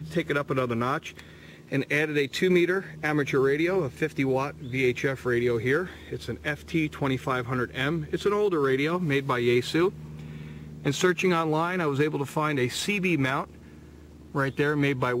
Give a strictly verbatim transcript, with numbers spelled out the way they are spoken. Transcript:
take it up another notch and added a two meter amateur radio, a fifty watt V H F radio here. It's an F T twenty-five hundred M. It's an older radio made by Yaesu. And searching online, I was able to find a C B mount right there made by